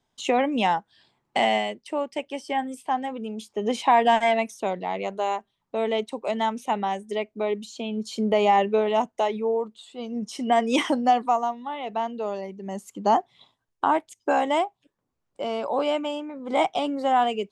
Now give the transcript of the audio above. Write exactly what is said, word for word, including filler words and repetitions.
yaşıyorum ya. E, çoğu tek yaşayan insan ne bileyim işte dışarıdan yemek söyler ya da böyle çok önemsemez. Direkt böyle bir şeyin içinde yer. Böyle hatta yoğurt şeyin içinden yiyenler falan var ya, ben de öyleydim eskiden. Artık böyle e, o yemeğimi bile en güzel hale